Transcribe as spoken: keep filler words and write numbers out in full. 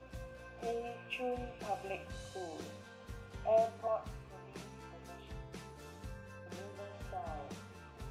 Pei-Chun Public School, Airport Police Station, Riverside.